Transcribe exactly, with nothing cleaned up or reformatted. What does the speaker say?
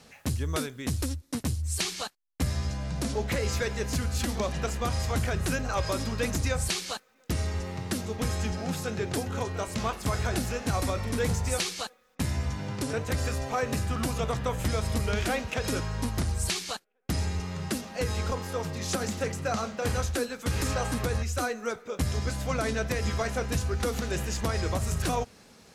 Gib mal den Beat. Super. Okay, ich werd jetzt YouTuber. Das macht zwar keinen Sinn, aber du denkst dir super. Du bringst die Moves in den Bunker und das macht zwar keinen Sinn, aber du denkst dir super. Dein Text ist peinlich, du Loser, doch dafür hast du ne Reinkette. Super. Ey, wie kommst du auf die Scheißtexte? An deiner Stelle würd ich's lassen, wenn ich's einrappe. Du bist wohl einer, der die Weisheit nicht mit Löffeln isst. Ich meine, was ist traurig?